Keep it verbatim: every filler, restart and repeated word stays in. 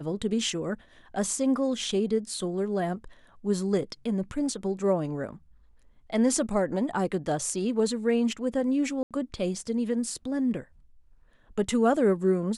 level, to be sure, a single shaded solar lamp was lit in the principal drawing room, and this apartment, I could thus see, was arranged with unusual good taste and even splendor. But two other rooms